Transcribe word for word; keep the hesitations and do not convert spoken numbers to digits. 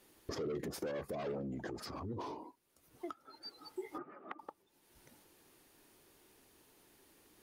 so they can start following you. Cause,